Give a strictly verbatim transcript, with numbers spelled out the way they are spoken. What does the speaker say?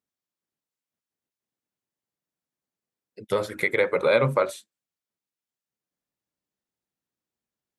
Entonces, ¿qué crees, verdadero o falso?